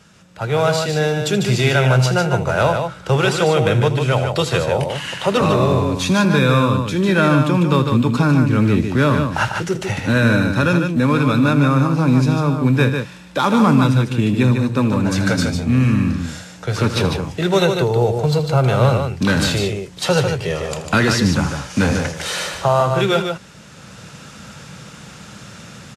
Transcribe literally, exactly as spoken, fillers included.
박영하 씨는 준 디제이랑만 친한 건가요? 더블에스오늘 멤버들이랑 어떠세요? 다들 뭐 어, 친한데요. 준이랑 좀 더 돈독한 그런 게 있고요. 아, 뿌듯해. 네, 다른 멤버들 만나면 항상 인사하고 근데 따로 만나서 이렇게 얘기하고 했던 거는 아직까지는. 음, 그래서 그렇죠. 일본에 또 콘서트 하면 네. 같이 찾아뵐게요. 알겠습니다. 네. 아 그리고요.